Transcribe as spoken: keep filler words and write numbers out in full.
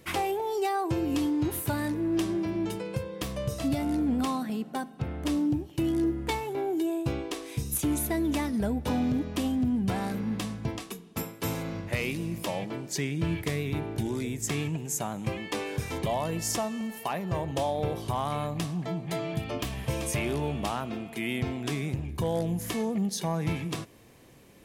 輕有緣分，因愛不伴緣冰夜，此生一路共經文。喜逢知己倍戰神，來生快樂無限。朝晚眷戀共歡聚。